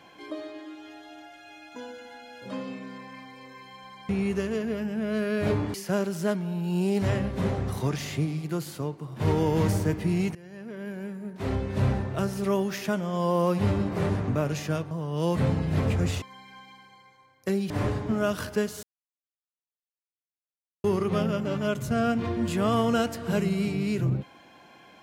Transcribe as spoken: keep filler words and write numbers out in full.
سرزمین خورشید و صبح و سپیده از روشنایی بر شب‌ها می‌کشید ای رخت سر بر تن جانت حریر